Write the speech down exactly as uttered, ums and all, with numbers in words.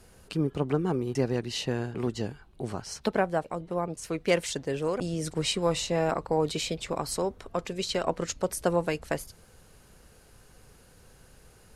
Jakimi problemami zjawiali się ludzie u was? To prawda, odbyłam swój pierwszy dyżur i zgłosiło się około dziesięciu osób, oczywiście oprócz podstawowej kwestii